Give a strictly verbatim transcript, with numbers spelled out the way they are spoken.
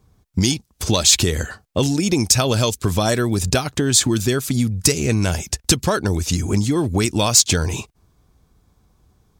Meet PlushCare, a leading telehealth provider with doctors who are there for you day and night to partner with you in your weight loss journey.